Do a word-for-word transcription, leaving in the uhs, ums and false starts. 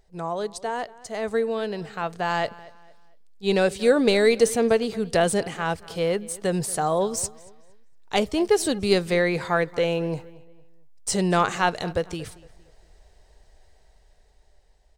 acknowledge that to everyone and have that, you know, if you're married to somebody who doesn't have kids themselves, I think this would be a very hard thing to not have empathy for.